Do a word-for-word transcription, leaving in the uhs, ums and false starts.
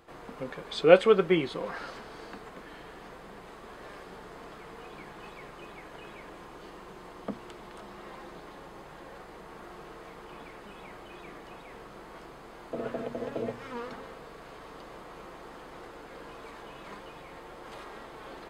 Okay, so that's where the bees are.